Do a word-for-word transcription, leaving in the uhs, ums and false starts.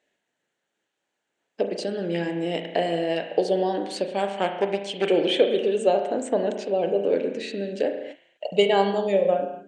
Tabii canım, yani, eee, o zaman bu sefer farklı bir kibir oluşabilir zaten sanatçılarda da öyle düşününce. Beni anlamıyorlar.